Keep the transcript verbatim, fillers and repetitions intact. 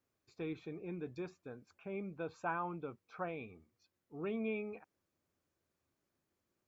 station in the distance came the sound of trains, ringing